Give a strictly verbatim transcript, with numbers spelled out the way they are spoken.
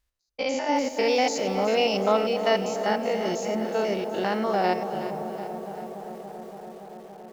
Esta estrella se mueve en órbita distante del centro del plano galáctico.